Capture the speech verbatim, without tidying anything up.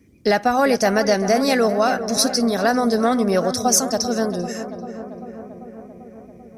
La parole est à Madame Danielle Auroi, pour soutenir l'amendement numéro trois cent quatre-vingt-deux.